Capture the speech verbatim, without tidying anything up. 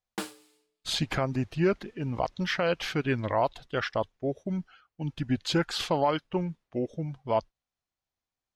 Sie kandidiert in Wattenscheid für den Rat der Stadt Bochum und die Bezirksverwaltung Bochum-Watt.